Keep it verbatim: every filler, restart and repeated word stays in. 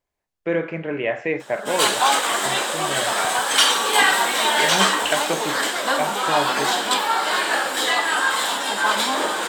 pero que en realidad se desarrolla. Es como, digamos, hasta sus, hasta sus